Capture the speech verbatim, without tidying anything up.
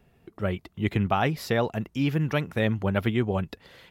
Right, you can buy, sell and even drink them whenever you want.